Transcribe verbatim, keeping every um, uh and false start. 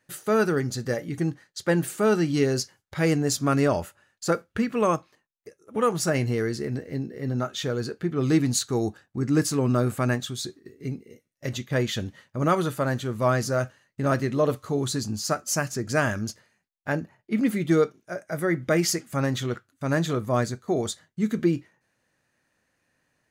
further into debt. You can spend further years paying this money off. So people are, what I'm saying here is, in, in, in a nutshell, is that people are leaving school with little or no financial education. And when I was a financial advisor, you know, I did a lot of courses and sat, sat exams. And even if you do a, a very basic financial financial advisor course, you could be